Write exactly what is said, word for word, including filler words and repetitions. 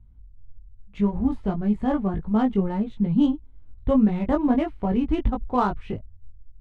જો હું સમયસર વર્ગમાં જોડાઈશ નહીં તો મેડમ મને ફરીથી ઠપકો આપશે.